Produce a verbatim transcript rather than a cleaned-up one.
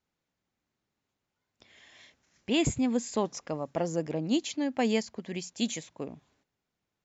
песня высоцкого про заграничную поездку туристическую